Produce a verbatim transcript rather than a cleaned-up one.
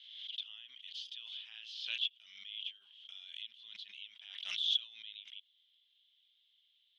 time, it still has such a major uh, influence and impact on so many people.